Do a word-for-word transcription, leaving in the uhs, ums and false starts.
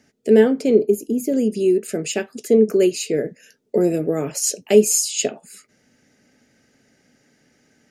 The mountain is easily viewed from Shackleton Glacier or the Ross Ice Shelf.